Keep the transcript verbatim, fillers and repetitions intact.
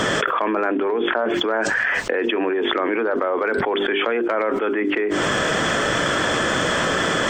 کاملا درست هست و جمهوری اسلامی رو در برابر پرسش‌های قرار داده که